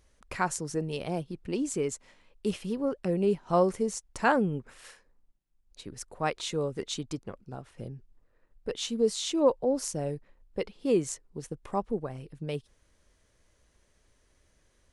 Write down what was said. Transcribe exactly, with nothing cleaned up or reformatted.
castles in the air he pleases, if he will only hold his tongue. She was quite sure that she did not love him, but she was sure also that his was the proper way of making